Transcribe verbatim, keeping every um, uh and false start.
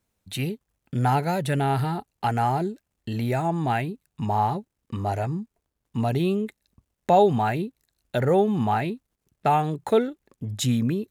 ये नागाजनाः अनाल्, लियांमै, माव्, मरम्, मरीङ्ग्, पौमै, रोंमै, ताङ्खुल्, जीमी